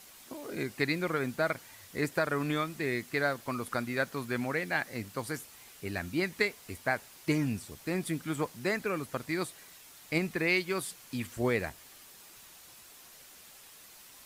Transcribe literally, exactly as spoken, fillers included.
¿no? eh, queriendo reventar esta reunión de que era con los candidatos de Morena. Entonces, el ambiente está tenso, tenso incluso dentro de los partidos, entre ellos y fuera.